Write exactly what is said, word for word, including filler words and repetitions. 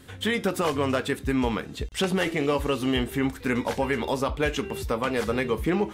Czyli to, co oglądacie w tym momencie. Przez making of rozumiem film, w którym opowiem o zapleczu powstawania danego filmu